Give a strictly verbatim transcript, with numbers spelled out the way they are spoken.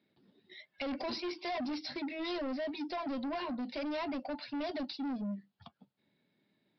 Elle consistait à distribuer aux habitants d'Édouard de Tegna des comprimés de quinine.